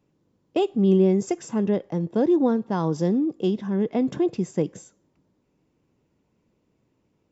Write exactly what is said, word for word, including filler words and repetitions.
eight million six hundred and thirty one thousand eight hundred and twenty six